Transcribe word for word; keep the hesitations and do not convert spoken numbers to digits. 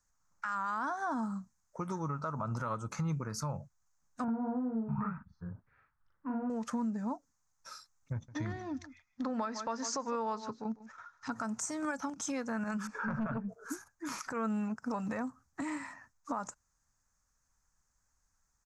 아, 콜드브루를 따로 만들어가지고 캐닙을 해서 오, 있어요. 오, 좋은데요? 그냥 되게 음, 너무 맛있, 맛있어 보여가지고. 약간 침을 삼키게 되는 그런 그건데요? 맞아.